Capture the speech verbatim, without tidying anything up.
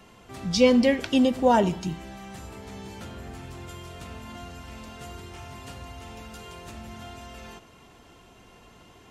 Gender inequality.